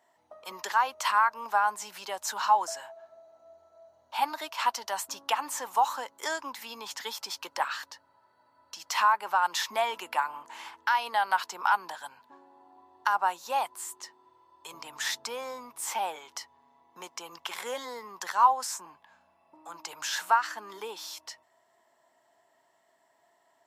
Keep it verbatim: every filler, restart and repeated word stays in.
In drei Tagen waren sie wieder zu Hause. Henrik hatte das die ganze Woche irgendwie nicht richtig gedacht. Die Tage waren schnell gegangen, einer nach dem anderen. Aber jetzt, in dem stillen Zelt, mit den Grillen draußen und dem schwachen Licht,